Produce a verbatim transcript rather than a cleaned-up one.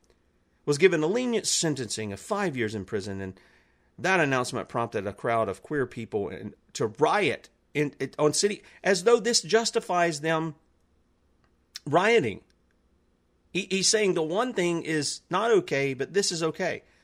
was given a lenient sentencing of five years in prison, and that announcement prompted a crowd of queer people in, to riot in, in, on city, as though this justifies them rioting. He, he's saying the one thing is not okay, but this is okay.